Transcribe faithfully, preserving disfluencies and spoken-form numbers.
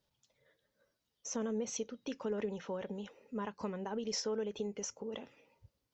Sono ammessi tutti i colori uniformi, ma raccomandabili solo le tinte scure.